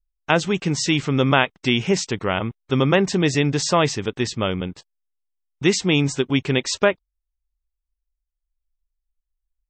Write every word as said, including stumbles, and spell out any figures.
As we can see from the Mach D histogram, the momentum is indecisive at this moment. This means that we can expect